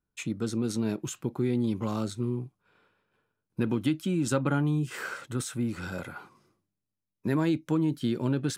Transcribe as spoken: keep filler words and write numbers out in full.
či bezmezné uspokojení bláznů, nebo dětí zabraných do svých her. Nemají ponětí o nebezpečí